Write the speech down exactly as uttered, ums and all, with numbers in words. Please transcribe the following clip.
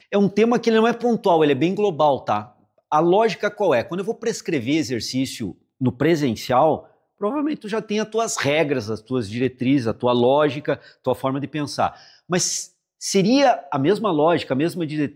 É um tema que ele não é pontual, ele é bem global, tá? A lógica qual é? Quando eu vou prescrever exercício no presencial, provavelmente tu já tem as tuas regras, as tuas diretrizes, a tua lógica, a tua forma de pensar. Mas seria a mesma lógica, a mesma diretriz